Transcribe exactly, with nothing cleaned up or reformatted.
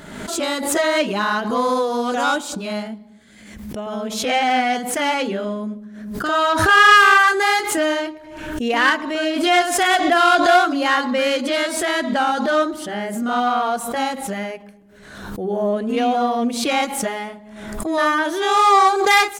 siece jak urośnie, posiece ją kochanecek. Jak będzie szedł do dom, jak będzie szedł do dom przez mostecek, łonią siece na żądecek.